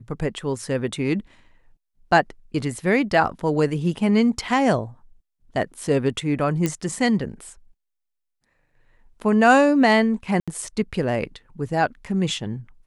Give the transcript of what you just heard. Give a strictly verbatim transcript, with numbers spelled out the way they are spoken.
perpetual servitude, but it is very doubtful whether he can entail that servitude on his descendants. For no man can stipulate without commission